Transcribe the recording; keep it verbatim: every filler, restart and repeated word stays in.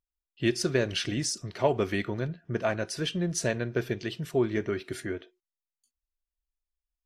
Hierzu werden Schließ- und Kaubewegungen mit einer zwischen den Zähnen befindlichen Folie durchgeführt.